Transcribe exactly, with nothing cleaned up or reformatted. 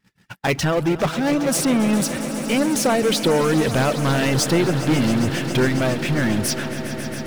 I tell the behind-the-scenes, insider story about my state of being during my appearance